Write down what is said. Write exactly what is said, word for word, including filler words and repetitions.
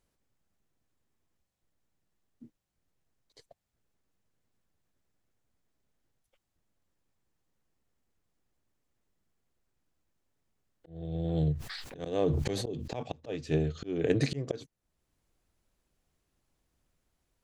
어, 야, 나 벌써 다 봤다 이제 그 엔드게임까지